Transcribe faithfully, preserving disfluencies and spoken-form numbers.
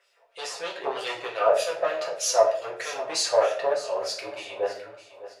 Es wird im Regionalverband Saarbrücken bis heute ausgegeben.